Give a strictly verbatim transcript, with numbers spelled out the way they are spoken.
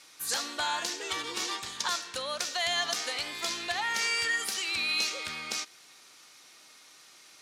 Somebody new, I've thought of everything from